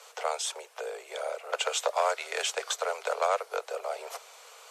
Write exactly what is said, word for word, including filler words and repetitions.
transmite, iar această arie este extrem de largă de la